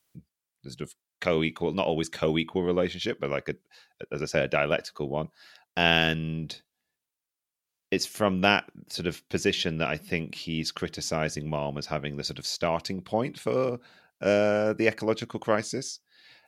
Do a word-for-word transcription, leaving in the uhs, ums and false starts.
a sort of co-equal, not always co-equal relationship, but like a, as I say, a dialectical one. And it's from that sort of position that I think he's criticizing Malm as having the sort of starting point for uh, the ecological crisis.